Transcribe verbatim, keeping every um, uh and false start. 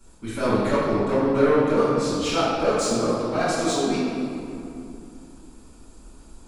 We found a couple of double-barreled guns and shot ducks enough to last us a week.